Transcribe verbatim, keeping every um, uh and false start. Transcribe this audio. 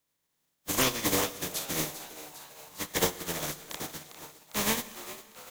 really wanted to, you could open your eyes.